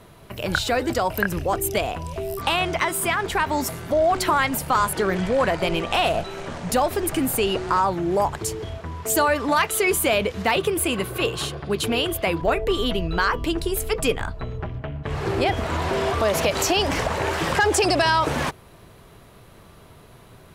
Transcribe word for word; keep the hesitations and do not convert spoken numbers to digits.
and show the dolphins what's there. And as sound travels four times faster in water than in air, dolphins can see a lot. So, like Sue said, they can see the fish, which means they won't be eating my pinkies for dinner. Yep. Let's get Tink. Come, Tinkerbell.